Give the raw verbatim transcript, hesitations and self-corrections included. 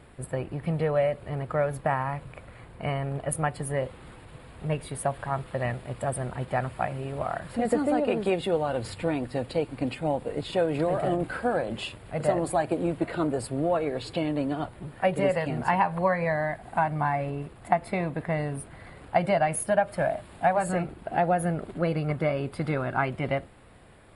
is that you can do it and it grows back, and as much as it makes you self-confident, it doesn't identify who you are. So it sounds like it gives you a lot of strength to have taken control, but it shows your own courage. I it's did. almost like it, you've become this warrior standing up. I did, and cancer. I have warrior on my tattoo because I did. I stood up to it. I wasn't, I wasn't waiting a day to do it. I did it